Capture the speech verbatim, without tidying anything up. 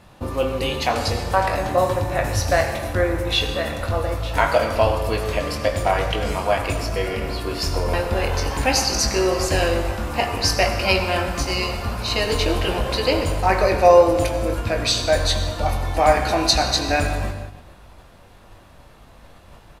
Run the charity. I got involved with Pet Respect through Bishop Burton College. I got involved with Pet Respect by doing my work experience with school. I worked at Preston School, so Pet Respect came round to show the children what to do. I got involved with Pet Respect by contacting them